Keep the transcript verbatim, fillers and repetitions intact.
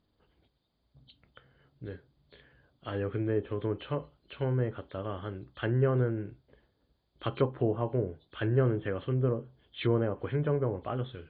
네. 아니요, 근데 저도 처, 처음에 갔다가 한 반년은 박격포 하고 반년은 제가 손들어 지원해갖고 행정병으로 빠졌어요.